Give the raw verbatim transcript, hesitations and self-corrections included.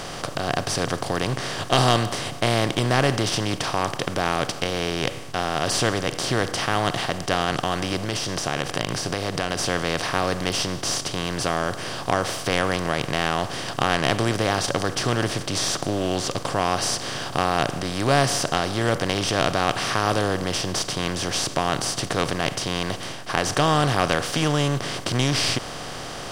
uh, episode recording. Um, and in that edition, you talked about a, uh, a survey that Kira Talent had done on the admission side of things. So they had done a survey of how admissions teams are are faring right now. Uh, and I believe they asked over two hundred fifty schools across uh, the U S, uh, Europe, and Asia about how their admissions team's response to COVID nineteen has gone, how they're feeling. Can you sh-